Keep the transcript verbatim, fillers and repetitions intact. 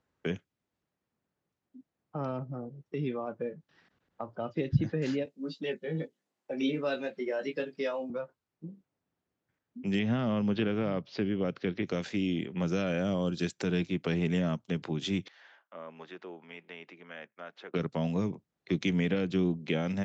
पे। हाँ हाँ, सही बात है। आप काफी अच्छी पहेलियां पूछ लेते हैं। अगली बार मैं तैयारी करके आऊंगा। जी हाँ, और मुझे लगा आपसे भी बात करके काफी मजा आया, और जिस तरह की पहेलियां आपने पूछी, अ, मुझे तो उम्मीद नहीं थी कि मैं इतना अच्छा कर पाऊंगा, क्योंकि मेरा जो ज्ञान है